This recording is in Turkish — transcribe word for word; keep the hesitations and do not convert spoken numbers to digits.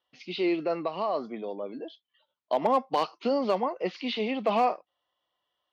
Eskişehir'den daha az bile olabilir. Ama baktığın zaman Eskişehir daha